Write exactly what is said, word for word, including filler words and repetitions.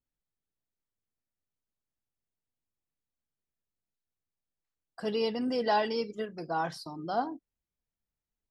Kariyerinde ilerleyebilir bir garsonda.